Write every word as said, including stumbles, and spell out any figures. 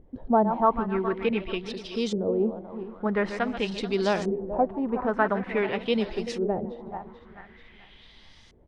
when helping you with guinea pigs occasionally, when there's something to be learned, partly because I don't fear a guinea pig's revenge.